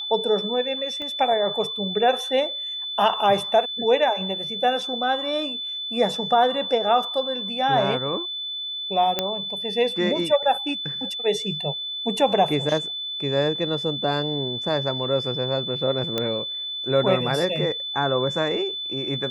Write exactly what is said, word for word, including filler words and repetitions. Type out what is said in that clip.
otros nueve meses para acostumbrarse a, a estar fuera y necesitan a su madre y, y a su padre pegados todo el día a él. Claro. Claro, entonces es Que, mucho y bracito, mucho besito, muchos brazos. quizás, quizás es que no son tan, ¿sabes? Amorosos esas personas, pero lo Puede normal es ser. que ah, lo ves ahí y, y te